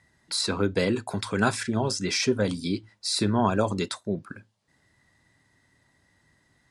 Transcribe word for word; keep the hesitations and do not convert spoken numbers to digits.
se rebelle contre l'influence des chevaliers, semant alors des troubles.